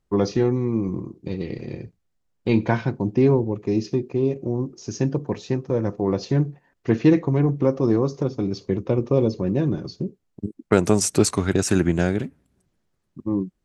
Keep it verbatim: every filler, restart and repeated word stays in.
población eh, encaja contigo porque dice que un sesenta por ciento de la población prefiere comer un plato de ostras al despertar todas las mañanas, ¿eh? Pero entonces tú escogerías el vinagre.